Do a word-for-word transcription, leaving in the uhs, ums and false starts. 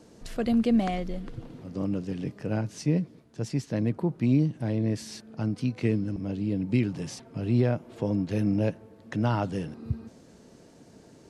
Vor dem Gemälde. Madonna delle Grazie. Das ist eine Kopie eines antiken Marienbildes, Maria von den Gnaden.